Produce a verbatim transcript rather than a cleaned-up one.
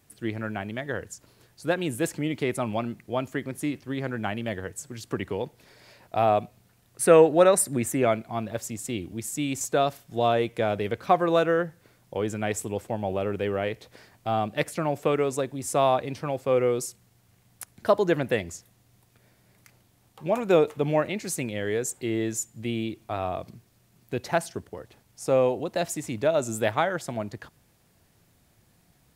three hundred ninety megahertz. So that means this communicates on one, one frequency, three hundred ninety megahertz, which is pretty cool. Um, so what else we see on, on the F C C? We see stuff like uh, they have a cover letter, always a nice little formal letter they write. Um, external photos like we saw, internal photos, a couple different things. One of the, the more interesting areas is the, um, the test report. So what the F C C does is they hire someone to come